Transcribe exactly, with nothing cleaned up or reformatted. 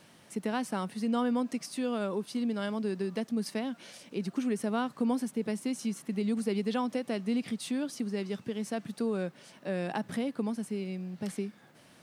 et cetera. Ça infuse énormément de texture euh, au film, énormément de, de, d'atmosphère. Et du coup, je voulais savoir comment ça s'était passé, si c'était des lieux que vous aviez déjà en tête dès l'écriture, si vous aviez repéré ça plutôt euh, euh, après, comment ça s'est passé ?